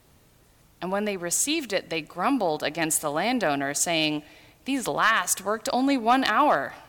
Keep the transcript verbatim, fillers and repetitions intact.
And when they received it, they grumbled against the landowner, saying, 'These last worked only one hour,